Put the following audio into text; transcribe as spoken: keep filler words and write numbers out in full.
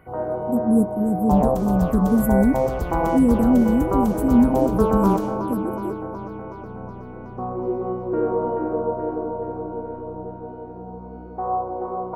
đặc biệt là vùng địa bàn gần biên giới. Điều đáng nói là trong những vụ việc này, cả bất chấp